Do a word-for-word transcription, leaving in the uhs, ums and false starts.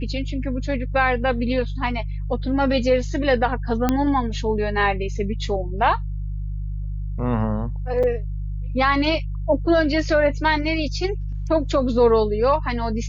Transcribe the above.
için. Çünkü bu çocuklarda biliyorsun hani oturma becerisi bile daha kazanılmamış oluyor neredeyse birçoğunda. Hı hı. Ee, yani okul öncesi öğretmenleri için çok çok zor oluyor. Hani o